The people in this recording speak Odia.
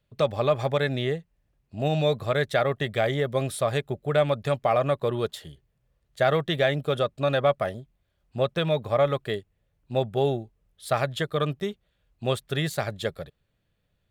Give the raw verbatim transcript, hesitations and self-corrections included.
ତ ଭଲ ଭାବରେ ନିଏ ମୁଁ ମୋ ଘରେ ଚାରୋଟି ଗାଈ ଏବଂ ଶହେ କୁକୁଡ଼ା ମଧ୍ୟ ପାଳନ କରୁଅଛି । ଚାରୋଟି ଗାଈଙ୍କ ଯତ୍ନ ନେବାପାଇଁ ମୋତେ ମୋ ଘରଲୋକେ ମୋ ବୋଉ ସାହାଯ୍ୟ କରନ୍ତି ମୋ ସ୍ତ୍ରୀ ସାହାଯ୍ୟ କରେ ।